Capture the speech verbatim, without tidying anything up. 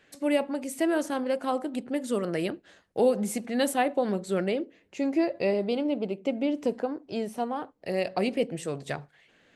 Spor yapmak istemiyorsam bile kalkıp gitmek zorundayım. O disipline sahip olmak zorundayım. Çünkü e, benimle birlikte bir takım insana e, ayıp etmiş olacağım.